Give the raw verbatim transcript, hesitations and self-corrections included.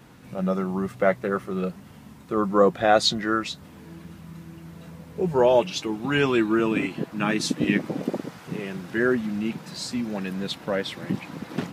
Another roof back there for the third row passengers. Overall, just a really, really nice vehicle, and very unique to see one in this price range.